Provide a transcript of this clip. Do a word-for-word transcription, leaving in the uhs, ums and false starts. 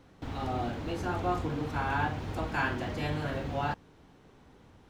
ไม่ทราบว่าคุณลูกค้าต้องการจะแจ้งอะไรเพราะว่า